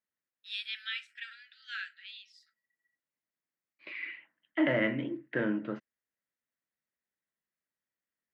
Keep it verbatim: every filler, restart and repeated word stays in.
E ele é mais pra ondulado, é isso? É, nem tanto